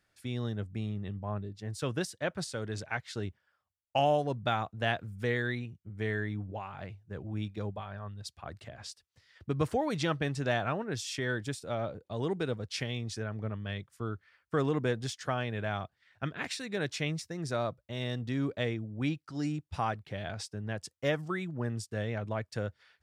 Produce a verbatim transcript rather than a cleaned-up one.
feeling of being in bondage. And so this episode is actually all about that very, very why that we go by on this podcast. But before we jump into that, I want to share just a, a little bit of a change that I'm going to make for, for a little bit, just trying it out. I'm actually going to change things up and do a weekly podcast, and that's every Wednesday. I'd like to